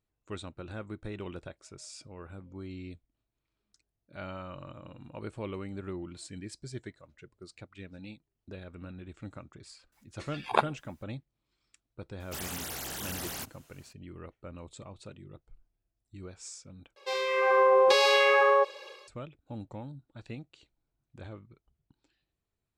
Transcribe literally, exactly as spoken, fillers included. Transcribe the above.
For example, have we paid all the taxes, or have we um, are we following the rules in this specific country? Because Capgemini, they have in many different countries. It's a French, French company, but they have in many different companies in Europe and also outside Europe, U S and as well, Hong Kong, I think. They have